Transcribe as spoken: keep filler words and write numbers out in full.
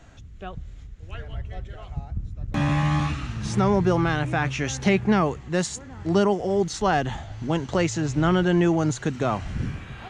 belt. The white one can't get hot. Snowmobile manufacturers, take note. This little old sled went places none of the new ones could go.